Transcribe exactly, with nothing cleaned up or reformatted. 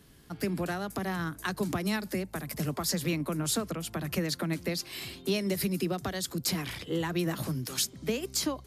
Temporada para acompañarte, para que te lo pases bien con nosotros, para que desconectes y en definitiva para escuchar la vida juntos. De hecho,